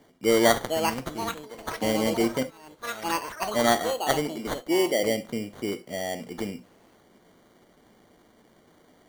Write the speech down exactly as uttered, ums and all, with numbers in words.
relaxation, and meditation. And I, I think it was good, I don't think it, um, it didn't